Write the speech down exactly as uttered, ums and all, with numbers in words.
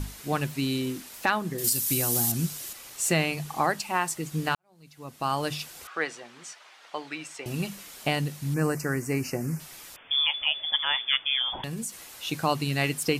one of the founders of B L M, saying our task is not only to abolish prisons, policing, and militarization. She called the United States